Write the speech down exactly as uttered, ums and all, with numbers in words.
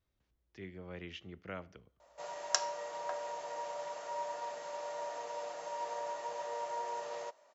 Ты говоришь неправду.